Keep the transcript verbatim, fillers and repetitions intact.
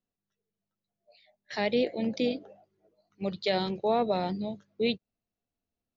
hari undi muryango w abantu wigeze